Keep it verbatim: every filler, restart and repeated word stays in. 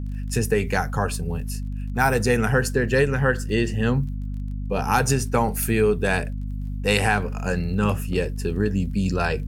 since they got Carson Wentz. Now that Jalen Hurts there, Jalen Hurts is him, but I just don't feel that they have enough yet to really be like